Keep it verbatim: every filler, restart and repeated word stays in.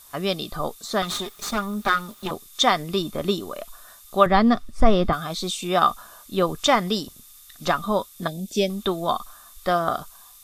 法院里头算是相当有战力的立委啊。果然呢，在野党还是需要有战力，然后能监督哦的